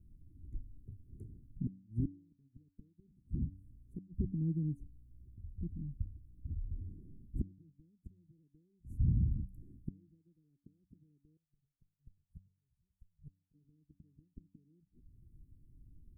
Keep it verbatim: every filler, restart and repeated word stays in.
Um pouco mais, Denise. Um pouquinho.